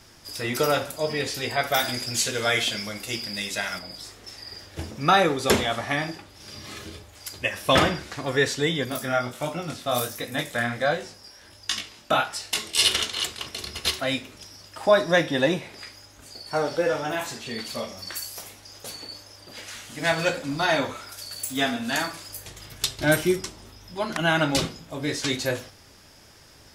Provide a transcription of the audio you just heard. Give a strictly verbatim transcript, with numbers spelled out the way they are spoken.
So you've got to obviously have that in consideration when keeping these animals. Males, on the other hand, they're fine. Obviously, you're not going to have a problem as far as getting egg bound goes, but they quite regularly have a bit of an attitude problem. You can have a look at the male Yemen now. Now, if you want an animal, obviously, to